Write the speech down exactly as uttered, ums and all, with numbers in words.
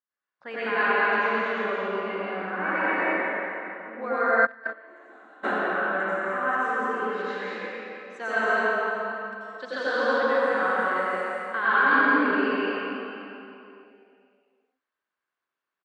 played by Angelina Jolie and Winona Ryder, were numbers absolutely destroyed. So, just a little bit of synopsis. Um, in the movie,